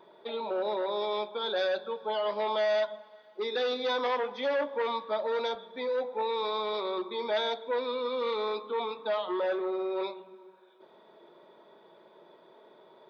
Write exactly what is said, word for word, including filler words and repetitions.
فلا تطعهما إلي مرجعكم فأنبئكم بما كنتم تعملون